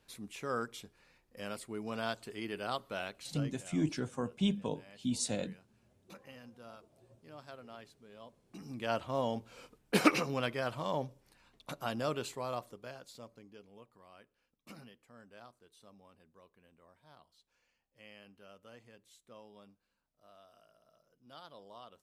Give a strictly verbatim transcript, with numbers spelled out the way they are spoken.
from church, and that's we went out to eat at Outback. In the future for people, he said. And, uh, you know, I had a nice meal, got home. When I got home, I noticed right off the bat something didn't look right, and it turned out that someone had broken into our house. And uh, they had stolen uh, not a lot of